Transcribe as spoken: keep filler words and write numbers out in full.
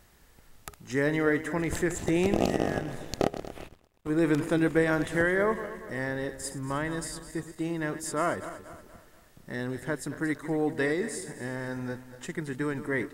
January twenty fifteen, and we live in Thunder Bay, Ontario, and it's minus fifteen outside. And we've had some pretty cold days, and the chickens are doing great.